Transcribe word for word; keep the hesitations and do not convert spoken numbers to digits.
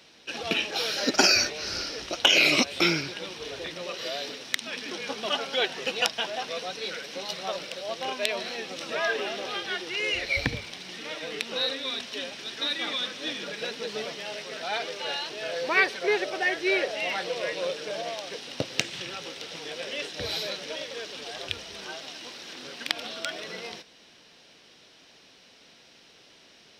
Макс, ближе подойди!